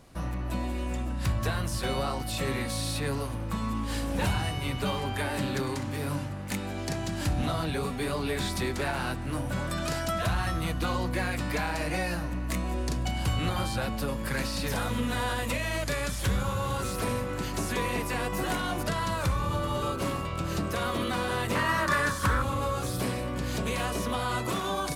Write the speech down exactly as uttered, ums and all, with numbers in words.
Танцевал через силу, да, недолго любил, но любил лишь тебя одну. Да, недолго горел, но зато красив. Там на небе звезды светят нам в дорогу. Там на небе звезды я смогу